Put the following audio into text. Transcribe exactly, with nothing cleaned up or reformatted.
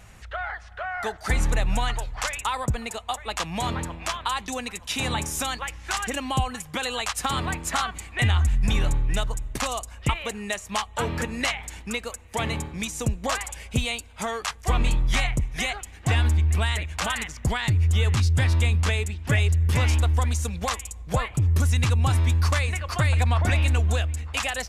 Go crazy for that money. I rub a nigga up like a mummy. I do a nigga kid like son. Hit him all in his belly like Tommy. Tommy. And I need another plug. I finesse my old connect. Nigga running me some work. He ain't heard from me yet. Yet. Diamonds be blinding. My niggas grimy. Yeah, we stretch gang, baby. Baby. Push stuff from me some work. Work. Pussy nigga must be crazy. Crazy. I got my blick in the whip. It got a